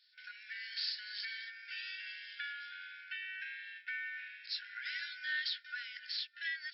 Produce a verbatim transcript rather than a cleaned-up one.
It's a real nice way to spend the